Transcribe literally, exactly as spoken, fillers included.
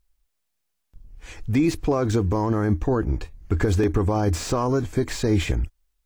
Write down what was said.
These plugs of bone are important because they provide solid fixation.